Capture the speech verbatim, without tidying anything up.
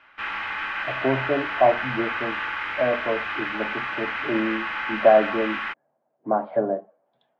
A portion of Brussels Airport is located in Bergen-Mechelen.